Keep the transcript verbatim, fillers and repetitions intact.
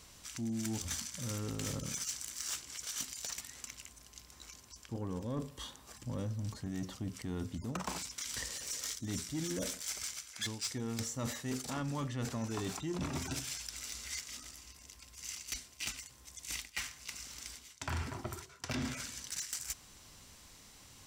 pour, euh, pour l'Europe. Ouais, donc c'est des trucs euh, bidons. Les piles. Donc euh, ça fait un mois que j'attendais les piles.